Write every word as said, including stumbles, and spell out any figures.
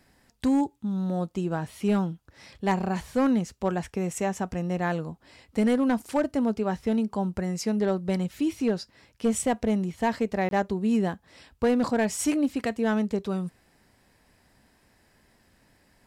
tu motivación, las razones por las que deseas aprender algo, tener una fuerte motivación y comprensión de los beneficios que ese aprendizaje traerá a tu vida, puede mejorar significativamente tu enfoque